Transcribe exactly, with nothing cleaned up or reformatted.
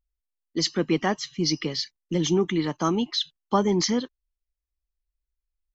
Les propietats físiques dels nuclis atòmics poden ser